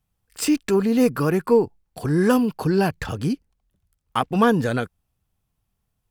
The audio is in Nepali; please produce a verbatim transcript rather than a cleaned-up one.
छि! टोलीले गरेको खुल्लमखुल्ला ठगी अपमानजनक।